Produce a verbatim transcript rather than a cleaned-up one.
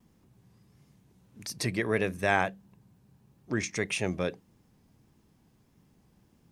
to get rid of that restriction, but